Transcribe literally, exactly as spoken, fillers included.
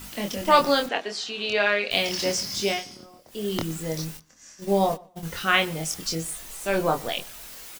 problems at the studio and just general ease and warmth and kindness, which is so lovely.